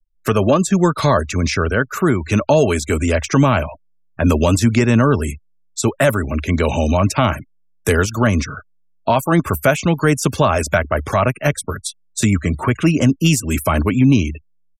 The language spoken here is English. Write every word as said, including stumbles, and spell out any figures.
For the ones who work hard to ensure their crew can always go the extra mile, and the ones who get in early so everyone can go home on time, there's Grainger, offering professional-grade supplies backed by product experts so you can quickly and easily find what you need.